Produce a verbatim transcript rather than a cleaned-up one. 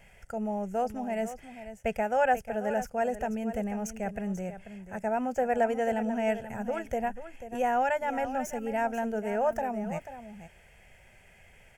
como dos mujeres pecadoras, pero de las cuales también tenemos que aprender. Acabamos de ver la vida de la mujer adúltera y ahora Yamel nos seguirá hablando de otra mujer.